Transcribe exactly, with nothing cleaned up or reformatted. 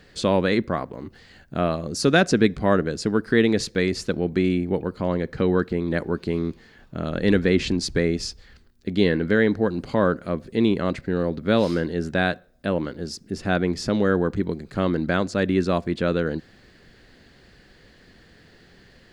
solve a problem. Uh, so that's a big part of it. So we're creating a space that will be what we're calling a co-working, networking, uh, innovation space. Again, a very important part of any entrepreneurial development is that element, is, is having somewhere where people can come and bounce ideas off each other and